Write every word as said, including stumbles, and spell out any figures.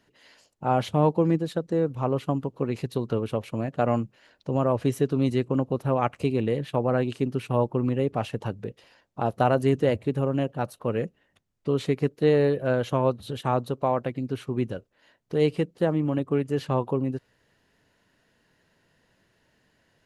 আর সহকর্মীদের সাথে ভালো সম্পর্ক রেখে চলতে হবে সবসময়, কারণ তোমার অফিসে তুমি যে কোনো কোথাও আটকে গেলে সবার আগে কিন্তু সহকর্মীরাই পাশে থাকবে। আর তারা যেহেতু একই ধরনের কাজ করে, তো সেক্ষেত্রে আহ, সহজ সাহায্য পাওয়াটা কিন্তু সুবিধার। তো এই ক্ষেত্রে আমি মনে করি যে সহকর্মীদের